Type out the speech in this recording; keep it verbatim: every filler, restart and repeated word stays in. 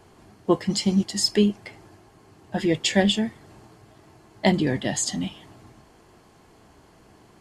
will continue to speak of your treasure and your destiny.